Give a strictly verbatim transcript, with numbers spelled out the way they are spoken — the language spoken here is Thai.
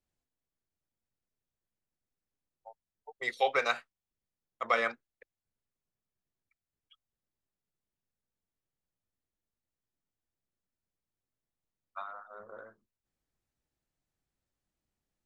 มีครบเลยนะอบายมุขอ่า